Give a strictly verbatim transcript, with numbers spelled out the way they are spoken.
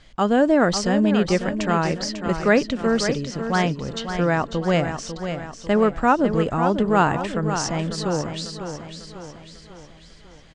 Although there are so many different tribes with great diversities of language throughout the West, they were probably all derived from the same source.